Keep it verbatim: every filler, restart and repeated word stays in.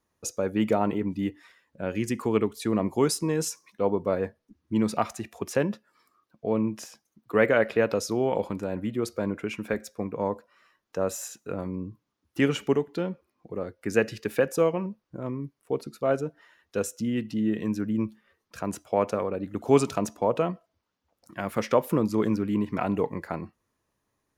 dass bei vegan eben die äh, Risikoreduktion am größten ist. Ich glaube bei minus achtzig Prozent. Und Greger erklärt das so, auch in seinen Videos bei nutrition facts punkt org, dass ähm, tierische Produkte oder gesättigte Fettsäuren ähm, vorzugsweise, dass die die Insulintransporter oder die Glukosetransporter äh, verstopfen und so Insulin nicht mehr andocken kann.